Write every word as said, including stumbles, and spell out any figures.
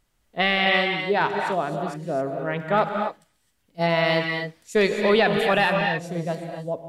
And yeah, so I'm just gonna rank up and show you. Oh yeah, before that, I'm gonna show you guys what